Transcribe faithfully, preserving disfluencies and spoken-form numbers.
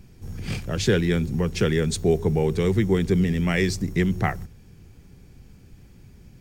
uh, Shelley and what Shelley and spoke about, or if we're going to minimize the impact